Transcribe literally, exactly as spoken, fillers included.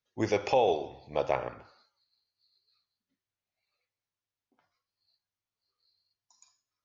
With a pole, madame.